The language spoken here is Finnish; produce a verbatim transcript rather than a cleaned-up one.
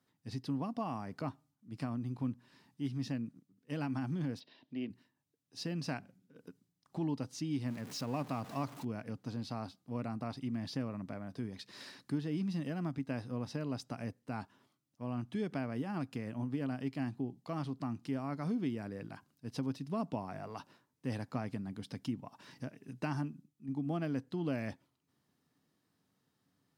Ja sitten sun vapaa-aika, mikä on niin kuin ihmisen elämää myös, niin sen sä kulutat siihen, että sä lataat akkuja, jotta sen saa, voidaan taas imeä seuraavana päivänä tyhjäksi. Kyllä se ihmisen elämä pitäisi olla sellaista, että ollaan työpäivän jälkeen on vielä ikään kuin kaasutankkia aika hyvin jäljellä, että sä voit sitten vapaa-ajalla tehdä kaiken näköistä kivaa. Ja tämähän niin kuin monelle tulee